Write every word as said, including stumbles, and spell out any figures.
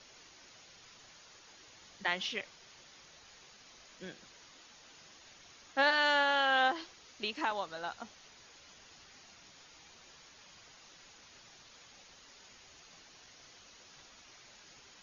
男士，嗯，呃，离开我们了。